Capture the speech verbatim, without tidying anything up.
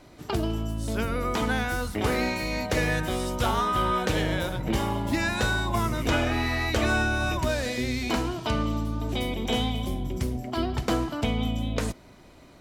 Soon as we get started, you wanna break away.